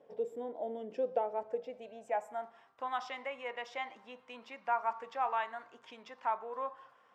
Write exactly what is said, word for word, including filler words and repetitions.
ordusunun onuncu dağıtıcı diviziyasının Tonaşendə yerləşən yeddinci dağıtıcı alayının ikinci taburu